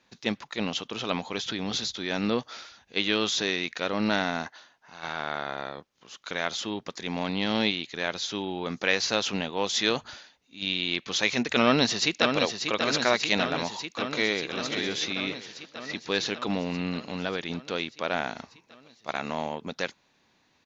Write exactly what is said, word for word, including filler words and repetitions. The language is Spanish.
el tiempo que nosotros a lo mejor estuvimos estudiando, ellos se dedicaron a, a, pues, crear su patrimonio y crear su empresa, su negocio. Y pues hay gente que no lo necesita, no pero necesita, creo que no es cada quien a lo mejor. Creo no que el estudio sí, sí puede ser como un, un laberinto ahí para, para no meter